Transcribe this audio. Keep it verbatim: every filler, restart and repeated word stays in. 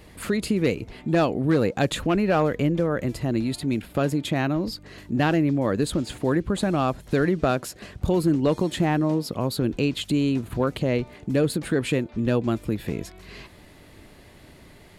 Free T V. No, really. A twenty dollars indoor antenna used to mean fuzzy channels. Not anymore. This one's forty percent off, thirty bucks. Pulls in local channels, also in H D, four K. No subscription, no monthly fees.